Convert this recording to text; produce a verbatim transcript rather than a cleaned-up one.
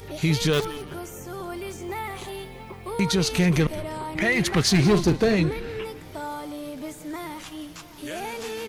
He's just he just can't get page. But see, here's the thing.